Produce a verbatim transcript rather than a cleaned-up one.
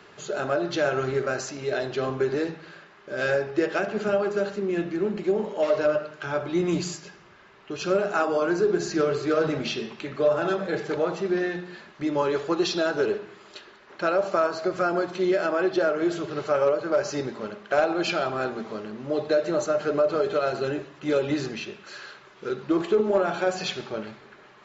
عمل جراحی وسیعی انجام بده، دقت بفرمایید وقتی میاد بیرون دیگه اون آدم قبلی نیست، دچار عوارض بسیار زیادی میشه که گاهن هم ارتباطی به بیماری خودش نداره. طرف فرض بفرمایید که یه عمل جراحی ستون فقرات وسیع میکنه، قلبش عمل میکنه، مدتی مثلا خدمت آیت الازهری دیالیز میشه، دکتر مرخصش میکنه،